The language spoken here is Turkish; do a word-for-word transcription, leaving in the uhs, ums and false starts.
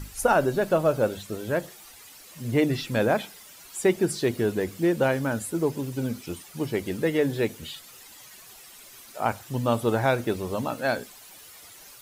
Sadece kafa karıştıracak gelişmeler. sekiz çekirdekli Dimensity dokuz bin üç yüz bu şekilde gelecekmiş. Artık bundan sonra herkes o zaman yani